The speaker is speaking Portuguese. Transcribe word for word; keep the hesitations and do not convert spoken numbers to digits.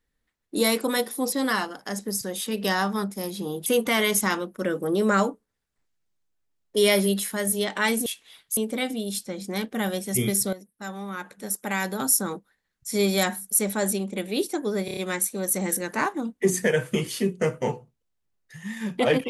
E aí, como é que funcionava? As pessoas chegavam até a gente, se interessavam por algum animal, e a gente fazia as entrevistas, né, para ver se as Sim. pessoas estavam aptas para adoção. Você já você fazia entrevista com os animais que você resgatava? Sinceramente, não.